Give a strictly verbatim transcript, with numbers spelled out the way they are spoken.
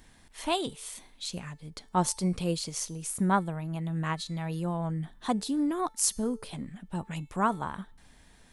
"Faith," she added, ostentatiously smothering an imaginary yawn, "had you not spoken about my brother?"